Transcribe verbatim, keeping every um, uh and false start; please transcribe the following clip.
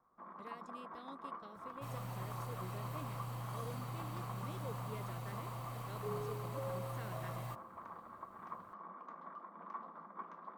राजनेताओं के काफिले जब सड़क से गुजरते हैं और उनके लिए हमें रोक दिया जाता है, तब मुझे बहुत गुस्सा आता है।